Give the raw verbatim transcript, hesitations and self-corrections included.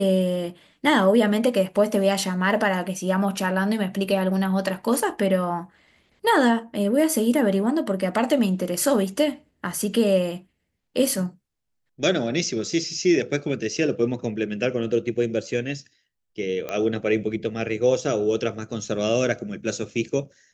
Eh, nada, obviamente que después te voy a llamar para que sigamos charlando y me expliques algunas otras cosas, pero nada, eh, voy a seguir averiguando porque aparte me interesó, ¿viste? Así que eso. Bueno, buenísimo. Sí, sí, sí. Después, como te decía, lo podemos complementar con otro tipo de inversiones, que algunas por ahí un poquito más riesgosas u otras más conservadoras, como el plazo fijo,